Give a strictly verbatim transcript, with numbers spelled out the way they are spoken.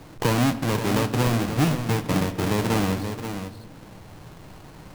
con lo que el otro nos dice, con lo que el otro nos,